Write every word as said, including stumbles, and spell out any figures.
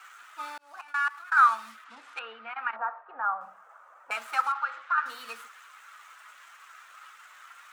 Com o Renato, não. Não sei, né? Mas acho que não. Deve ser alguma coisa de família.